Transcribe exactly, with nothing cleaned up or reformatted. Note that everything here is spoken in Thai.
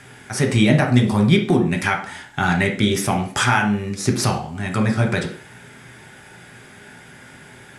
เศรษฐีอันดับหนึ่งของญี่ปุ่นนะครับในปีสองพันสิบสองก็ไม่ค่อยประจุ